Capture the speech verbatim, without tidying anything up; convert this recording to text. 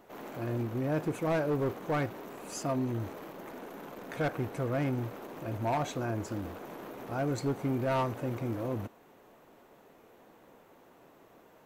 and we had to fly over quite some crappy terrain and marshlands, and I was looking down thinking, oh,